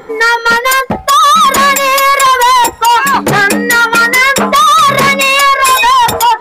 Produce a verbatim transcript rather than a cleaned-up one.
ನಮನಂತಾರನಿರಬೇಕು ನನ್ನ ಮನಂತಾರನಿರಬೇಕು